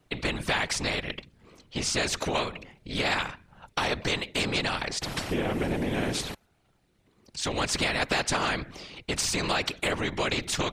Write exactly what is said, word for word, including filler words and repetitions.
He'd been vaccinated. He says, quote, yeah, I have been immunized. Yeah, I've been immunized. So once again, at that time, it seemed like everybody took